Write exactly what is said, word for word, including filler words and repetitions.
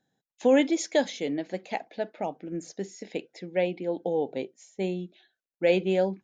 For a discussion of the Kepler problem specific to radial orbits, see radial